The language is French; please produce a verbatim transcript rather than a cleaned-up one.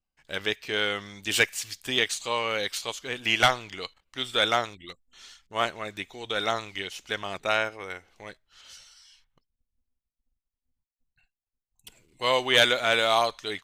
avec euh, des activités extra, extra, les langues, là. Plus de langues, là. Ouais, ouais, des cours de langue supplémentaires. euh, ouais. Ah oui, elle a, elle a hâte, là.